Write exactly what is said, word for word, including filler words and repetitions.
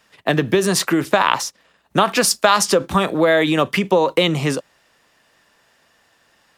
And the business grew fast. Not just fast to a point where, you know, people in his